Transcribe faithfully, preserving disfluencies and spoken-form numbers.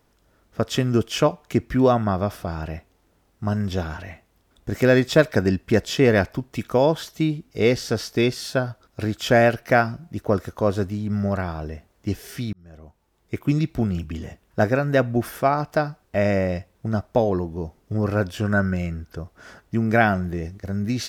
facendo ciò che più amava fare, mangiare, perché la ricerca del piacere a tutti i costi è essa stessa ricerca di qualche cosa di immorale, di effimero e quindi punibile. La grande abbuffata è un apologo, un ragionamento di un grande, grandissimo